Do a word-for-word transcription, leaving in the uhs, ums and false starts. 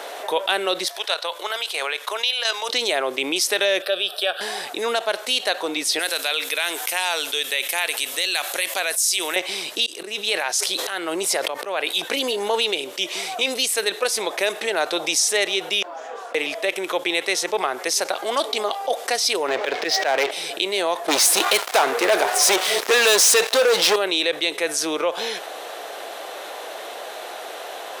hanno disputato un amichevole con il Mutignano di mister Cavicchia in una partita condizionata dal gran caldo e dai carichi della preparazione. I rivieraschi hanno iniziato a provare i primi movimenti in vista del prossimo campionato di Serie D. Per il tecnico pinetese Pomante è stata un'ottima occasione per testare i neoacquisti e tanti ragazzi del settore giovanile biancazzurro.